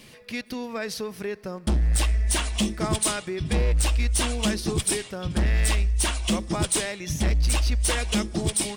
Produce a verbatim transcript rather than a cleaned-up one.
que tu vai sofrer também. Calma, bebê, que tu vai sofrer também. Tropa do L sete te pega como